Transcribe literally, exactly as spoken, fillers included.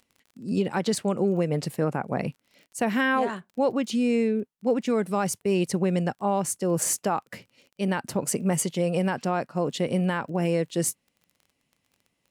you know, I just want all women to feel that way. So how, yeah. what would you, what would your advice be to women that are still stuck in that toxic messaging, in that diet culture, in that way of just